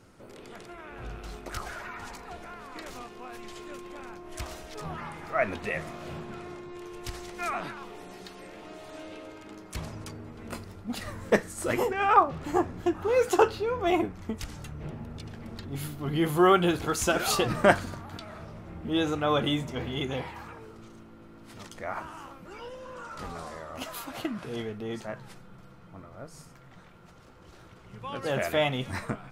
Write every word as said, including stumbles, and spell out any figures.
Right in the dick. It's like, no! Please don't shoot me! You've, you've ruined his perception. He doesn't know what he's doing either. Oh god. Another arrow. Fucking David, dude. Is that one of us? That's, That's Fanny. Fanny.